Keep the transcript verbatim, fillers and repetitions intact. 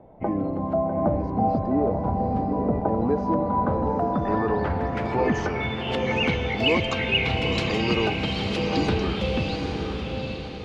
still and listen a little closer. Look a little deeper.